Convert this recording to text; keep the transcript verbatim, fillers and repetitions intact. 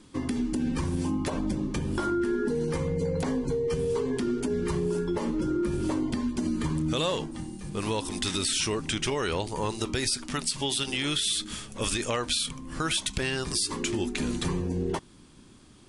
Hello, and welcome to this short tutorial on the basic principles and use of the A R P's Hurst Bands Toolkit.